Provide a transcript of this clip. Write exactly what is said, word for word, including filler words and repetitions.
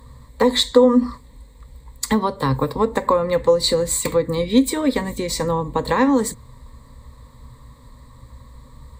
Так что вот так вот. Вот такое у меня получилось сегодня видео. Я надеюсь, оно вам понравилось.